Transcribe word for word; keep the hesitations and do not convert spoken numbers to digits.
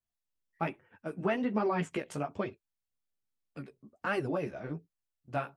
Like, when did my life get to that point? Either way, though, that